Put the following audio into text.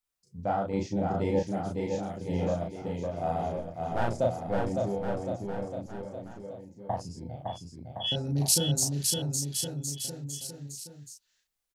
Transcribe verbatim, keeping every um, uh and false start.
validation of the data, validation of the data, data, uh, uh, that stuff's going into it, processing, processing, processing. That makes sense, makes sense, makes sense, makes sense, makes sense.